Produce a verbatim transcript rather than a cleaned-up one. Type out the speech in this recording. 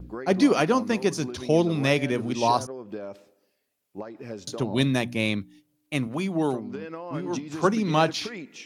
I do. I don't think it's a total negative. We lost to win that game, and we were we were pretty much